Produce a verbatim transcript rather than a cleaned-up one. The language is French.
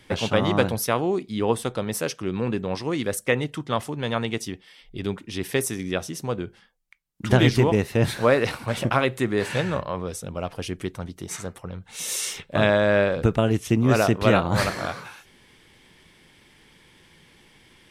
la compagnie, bah, ton cerveau, il reçoit comme message que le monde est dangereux, il va scanner toute l'info de manière négative. Et donc, j'ai fait ces exercices, moi, de tous D'arrêter les jours. B F M. Ouais, ouais, arrêter B F M. Oh, bah, ça, voilà, après, j'ai pu être invité, c'est ça le problème. Ouais, euh, on peut parler de CNews, voilà, c'est pire. Voilà, hein. voilà, voilà.